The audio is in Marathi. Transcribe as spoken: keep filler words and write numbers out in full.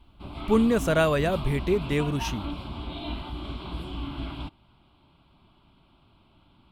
पुण्य सरावया भेटे देवऋषी।